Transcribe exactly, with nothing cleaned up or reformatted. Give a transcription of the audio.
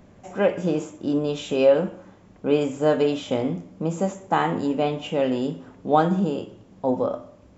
After his initial reservation, Missus Tan eventually won he over